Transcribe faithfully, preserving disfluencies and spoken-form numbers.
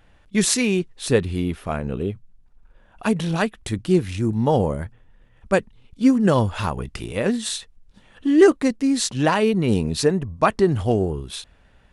"You see," said he finally, "I'd like to give you more, but you know how it is. Look at these linings and buttonholes.